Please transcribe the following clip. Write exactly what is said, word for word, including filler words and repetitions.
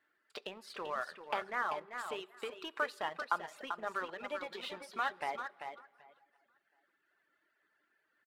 In-store. And now, and now save fifty percent on the Sleep Number limited edition smart bed.